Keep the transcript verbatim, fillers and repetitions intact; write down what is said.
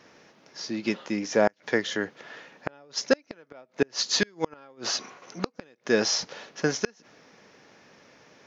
so you get the exact picture. And I was thinking about this too when I was looking at this, since this